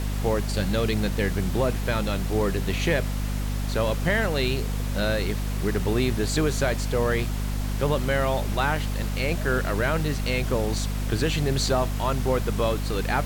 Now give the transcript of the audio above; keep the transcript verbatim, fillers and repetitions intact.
reports uh, noting that there had been blood found on board the ship. So apparently, uh, if we're to believe the suicide story, Philip Merrill lashed an anchor around his ankles, positioned himself on board the boat so that after